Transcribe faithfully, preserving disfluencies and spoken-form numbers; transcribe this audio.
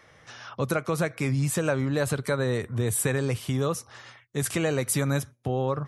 Otra cosa que dice la Biblia acerca de, de ser elegidos es que la elección es por